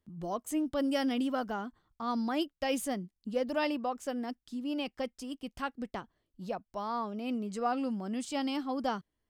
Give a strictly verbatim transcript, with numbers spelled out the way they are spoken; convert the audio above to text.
Boxing ಪಂದ್ಯ ನಡೀವಾಗ ಆ mic Tyson ಎದುರಾಳಿ ಬಾಕ್ಸರ್‌ನ ಕಿವಿನೇ ಕಚ್ಚಿ ಕಿತ್ಹಾಕ್ಬಿಟ್ಟ, ಯಪ್ಪಾ ಅವ್ನೇನ್ ನಿಜ್ವಾಗ್ಲೂ ಮನುಷ್ಯನೇ ಹೌದಾ?!